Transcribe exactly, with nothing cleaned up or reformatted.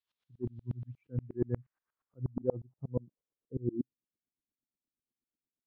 Bir de biz bunu güçlendirelim. Hani birazcık tamam, e,